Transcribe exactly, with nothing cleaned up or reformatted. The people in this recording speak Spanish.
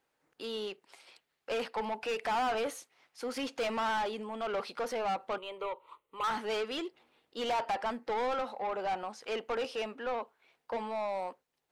y es como que cada vez su sistema inmunológico se va poniendo más débil y le atacan todos los órganos. Él, por ejemplo, como